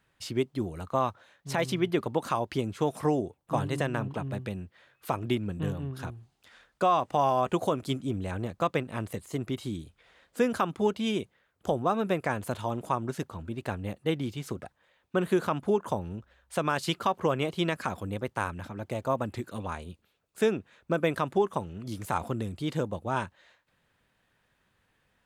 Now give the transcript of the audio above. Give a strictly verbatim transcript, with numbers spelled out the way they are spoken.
ชีวิตอยู่แล้วก็ใช้ชีวิตอยู่กับพวกเขาเพียงชั่วครู่ก่อนที่จะนำกลับไปเป็นฝังดินเหมือนเดิมครับก็พอทุกคนกินอิ่มแล้วเนี่ยก็เป็นอันเสร็จสิ้นพิธีซึ่งคำพูดที่ผมว่ามันเป็นการสะท้อนความรู้สึกของพิธีกรรมเนี่ยได้ดีที่สุดอ่ะมันคือคำพูดของสมาชิกครอบครัวเนี้ยที่นักข่าวคนนี้ไปตามนะครับแล้วแกก็บันทึกเอาไว้ซึ่งมันเป็นคำพูดของหญิงสาวคนหนึ่งที่เธอบอกว่า